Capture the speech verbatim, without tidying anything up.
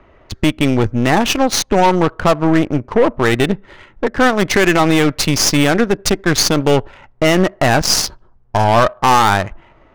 speaking with National Storm Recovery Incorporated. They're currently traded on the O T C under the ticker symbol N S R I.